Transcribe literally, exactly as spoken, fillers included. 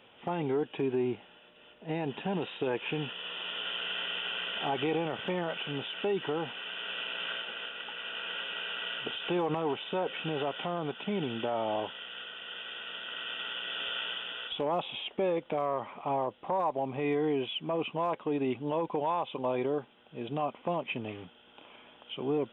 finger to the antenna section, I get interference from the speaker, but still no reception as I turn the tuning dial. So I suspect our, our problem here is most likely the local oscillator is not functioning. So we'll